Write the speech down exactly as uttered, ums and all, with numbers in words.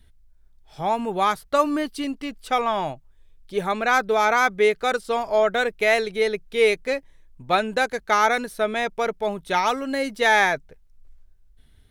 हम वास्तवमे चिन्तित छलहुँ कि हमरा द्वारा बेकरसँ ऑर्डर कएल गेल केक बन्दक कारण समय पर पहुँचाओल नहि जायत।